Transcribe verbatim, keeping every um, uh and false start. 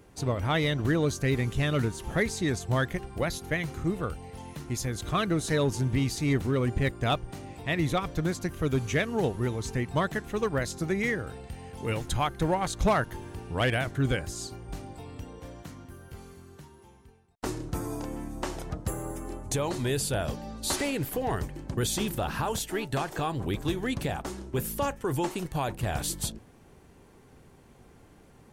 It's about high-end real estate in Canada's priciest market, West Vancouver. He says condo sales in B C have really picked up, and he's optimistic for the general real estate market for the rest of the year. We'll talk to Ross Clark right after this. Don't miss out. Stay informed. Receive the Howe Street dot com weekly recap with thought-provoking podcasts.